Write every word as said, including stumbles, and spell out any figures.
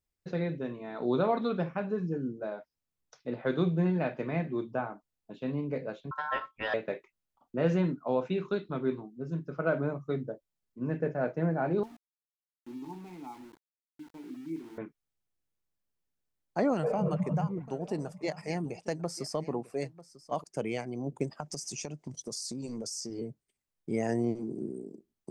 كويسة جدا يعني. وده برضو اللي بيحدد ال- الحدود بين الاعتماد والدعم. عشان ينجح، عشان تنجح في حياتك لازم هو في خيط ما بينهم، لازم تفرق بين الخيط ده ان انت تعتمد عليهم وان هم يدعموك. في فرق كبير ما بينهم. ايوه انا فاهمك. دعم الضغوط النفسيه احيانا بيحتاج بس صبر وفهم اكتر، يعني ممكن حتى استشاره مختصين. بس يعني